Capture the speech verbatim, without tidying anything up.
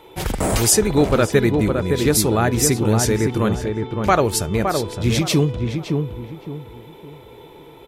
Você ligou para a Telepio, energia solar e segurança eletrônica. Para orçamentos, digite um.